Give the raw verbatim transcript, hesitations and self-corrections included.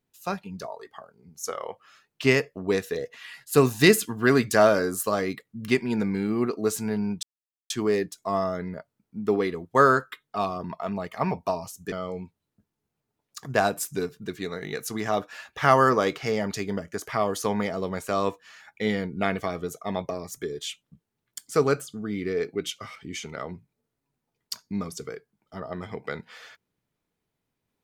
fucking Dolly Parton. So get with it. So this really does like get me in the mood listening to it on the way to work. Um, I'm like, I'm a boss, you know. That's the the feeling I get. So we have Power, like, hey, I'm taking back this power, soulmate, I love myself. And nine to five is I'm a boss bitch. So let's read it, which oh, you should know most of it. I'm, I'm hoping.